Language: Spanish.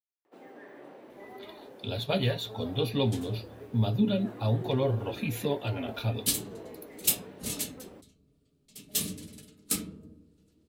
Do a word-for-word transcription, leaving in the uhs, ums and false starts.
Las bayas, con dos lóbulos, maduran a un color rojizo anaranjado.